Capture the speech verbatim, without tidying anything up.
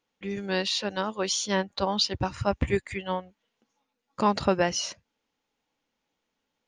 volume sonore aussi intense et parfois plus qu'une contrebasse.